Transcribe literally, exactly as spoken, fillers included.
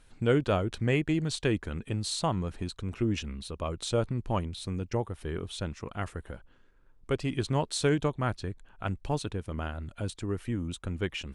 no doubt may be mistaken in some of his conclusions about certain points in the geography of Central Africa, but he is not so dogmatic and positive a man as to refuse conviction.